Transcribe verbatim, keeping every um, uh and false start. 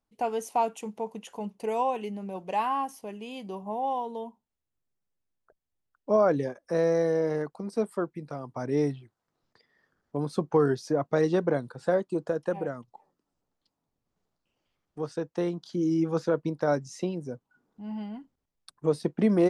talvez falte um pouco de controle no meu braço ali, do rolo. Olha, é, quando você for pintar uma parede, vamos supor, se a parede é branca, certo? E o teto é É. branco. Você tem que, você vai pintar de cinza, Uhum. você primeiro